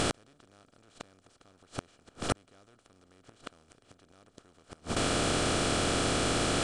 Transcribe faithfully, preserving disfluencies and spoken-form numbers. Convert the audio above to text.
Many did not understand this conversation, and he gathered from the Major's tone that he did not approve of him.